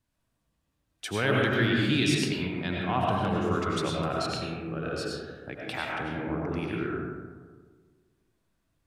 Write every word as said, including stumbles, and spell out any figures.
To whatever degree he is king, and often he'll refer to himself not as king, but as a captain or leader.